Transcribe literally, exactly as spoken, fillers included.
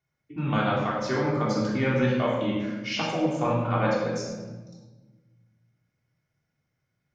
meiner Fraktion konzentrieren sich auf die Schaffung von Arbeitsplätzen.